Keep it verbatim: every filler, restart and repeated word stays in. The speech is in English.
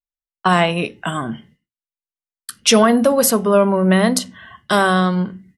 I um, joined the whistleblower movement. Um,